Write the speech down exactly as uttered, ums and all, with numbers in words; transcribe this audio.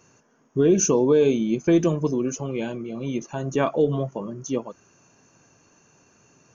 为首位以非政府组织成员名义参加欧盟访问计划的。